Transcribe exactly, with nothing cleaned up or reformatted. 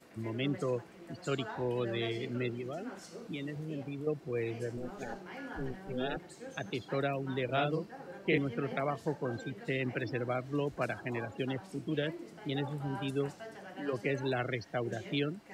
momento histórico de medieval y en ese sentido, pues vemos que la ciudad atesora un legado que nuestro trabajo consiste en preservarlo para generaciones futuras y en ese sentido lo que es la restauración